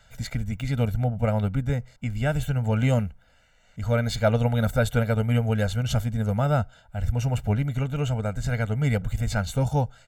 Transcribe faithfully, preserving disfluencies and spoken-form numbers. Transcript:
της κριτικής για το ρυθμό που πραγματοποιείται η διάθεση των εμβολίων. Η χώρα είναι σε καλό δρόμο για να φτάσει το ένα εκατομμύριο εμβολιασμένους αυτή την εβδομάδα, αριθμός όμως πολύ μικρότερος από τα τέσσερα εκατομμύρια που έχει θέσει σαν στόχο